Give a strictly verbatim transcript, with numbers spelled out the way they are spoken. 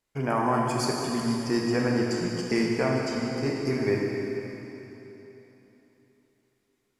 Généralement une susceptibilité diamagnétique et une permittivité élevée.